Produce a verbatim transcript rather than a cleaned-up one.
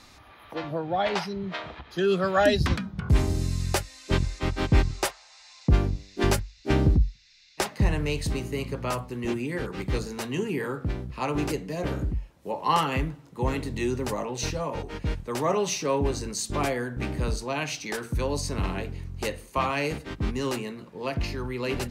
From horizon to horizon. That kind of makes me think about the new year, because in the new year, how do we get better? Well, I'm going to do the Ruddles Show. The Ruddles Show was inspired because last year, Phyllis and I hit five million lecture-related